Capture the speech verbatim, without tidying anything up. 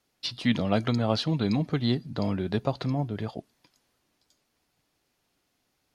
Il se situe dans l'agglomération de Montpellier, dans le département de l'Hérault.